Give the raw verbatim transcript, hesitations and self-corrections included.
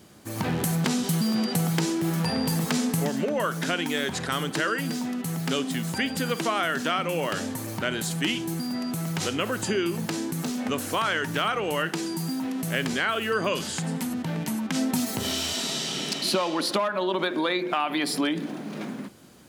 For more cutting-edge commentary, go to feet to the fire dot org. That is feet, the number two, the fire dot org. And now your host. So we're starting a little bit late, obviously.